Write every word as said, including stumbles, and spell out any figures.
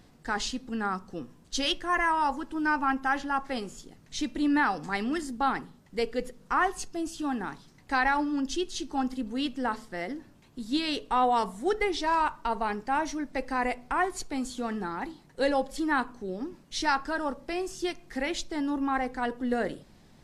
ca și până acum. Cei care au avut un avantaj la pensie și primeau mai mulți bani decât alți pensionari care au muncit și contribuit la fel, ei au avut deja avantajul pe care alți pensionari îl obțin acum și a căror pensie crește în urma recalculării.